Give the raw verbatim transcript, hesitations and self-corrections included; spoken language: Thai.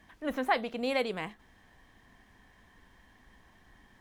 หรือฉันใส่บิกินี่เลยดีไหม